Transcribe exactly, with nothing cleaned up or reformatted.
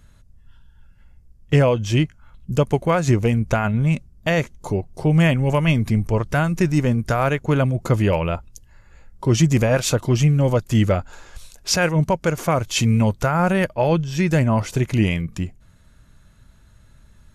E oggi, dopo quasi vent'anni, ecco come è nuovamente importante diventare quella mucca viola. Così diversa, così innovativa. Serve un po' per farci notare oggi dai nostri clienti.